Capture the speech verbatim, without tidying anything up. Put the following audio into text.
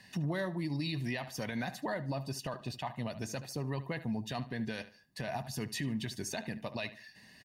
where we leave the episode. And that's where I'd love to start just talking about this episode real quick. And we'll jump into to episode two in just a second. But like,